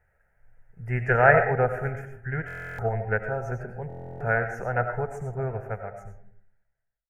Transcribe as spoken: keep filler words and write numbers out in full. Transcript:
Die drei oder fünf Blütenkronblätter sind im Unterteil zu einer kurzen Röhre verwachsen.